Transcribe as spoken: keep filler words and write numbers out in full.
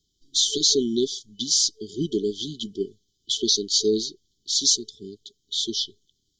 soixante-neuf BIS rue de la Ville du Bois, soixante-seize, six cent trente, Sauchet